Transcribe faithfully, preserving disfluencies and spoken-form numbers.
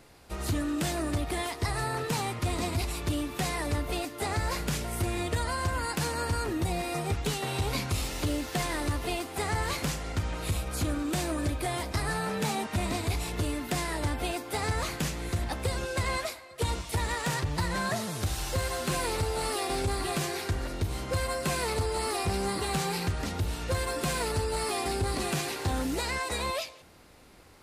주문을 걸 안낼 때 Viva la vida 새로운 느낌 Viva la vida 주문을 걸 안낼 때 Viva la vida 어 끝난 같아